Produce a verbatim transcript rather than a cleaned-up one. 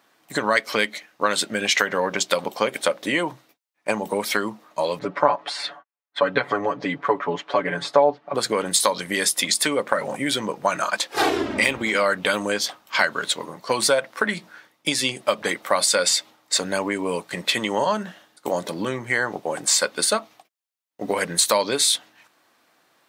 You can right click, run as administrator, or just double click, it's up to you. And we'll go through all of the prompts. So I definitely want the Pro Tools plugin installed. I'll just go ahead and install the V S Ts too. I probably won't use them, but why not? And we are done with Hybrid. So we're going to close that. Pretty easy update process. So now we will continue on. Let's go on to Loom here. We'll go ahead and set this up. We'll go ahead and install this.